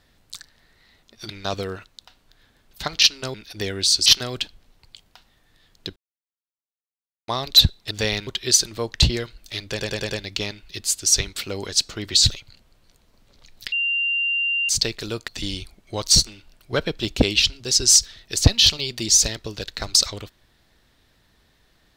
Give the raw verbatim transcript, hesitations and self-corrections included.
Another function node, there is a node. The command, and then is invoked here, and then, then, then again it's the same flow as previously. Let's take a look at the Watson web application. This is essentially the sample that comes out of